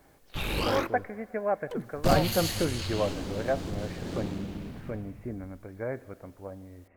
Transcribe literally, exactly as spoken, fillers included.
Ну, так витиевато это сказал. Они там все витиевато говорят, но вообще Sony, Sony сильно напрягает в этом плане.